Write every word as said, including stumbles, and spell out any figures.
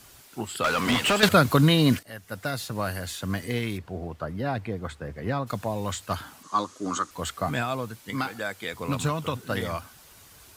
plussaa ja miinusta. Sovitaanko niin, että tässä vaiheessa me ei puhuta jääkiekosta eikä jalkapallosta alkuunsa, koska... Me aloitettiin mä... jääkiekolla. No se on totta, niin. Joo.